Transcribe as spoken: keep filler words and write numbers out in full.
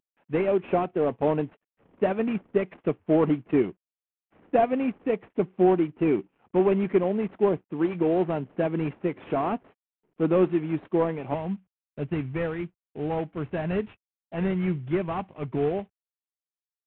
They outshot their opponents seventy-six to forty-two. seventy-six to forty-two. But when you can only score three goals on seventy-six shots, for those of you scoring at home, that's a very low percentage. And then you give up a goal